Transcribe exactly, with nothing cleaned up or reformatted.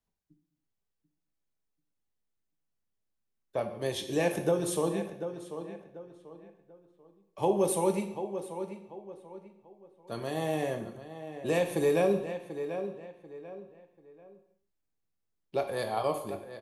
طب ماشي، لعب في الدوري السعودي. هو سعودي. تمام. لعب في الهلال. لا، اعرف لي.